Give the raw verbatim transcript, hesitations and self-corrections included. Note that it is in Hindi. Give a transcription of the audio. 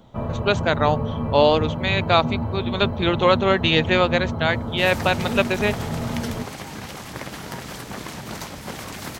प्लस प्लस कर रहा हूँ, और उसमें काफी कुछ मतलब थोड़ा थोड़ा डीएसए वगैरह स्टार्ट किया है, पर मतलब जैसे